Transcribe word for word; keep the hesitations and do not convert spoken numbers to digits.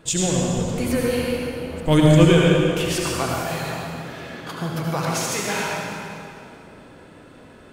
Simon, là. Désolé. J'ai pas envie de crever. Qu'est-ce qu'on va faire? On peut pas rester là.